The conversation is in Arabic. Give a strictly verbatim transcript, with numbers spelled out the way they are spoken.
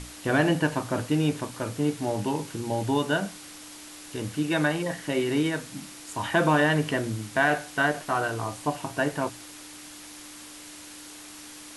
كمان انت فكرتني فكرتني في موضوع في الموضوع ده. كان في جمعية خيرية صاحبها يعني كان بعت بعت على على الصفحة بتاعتها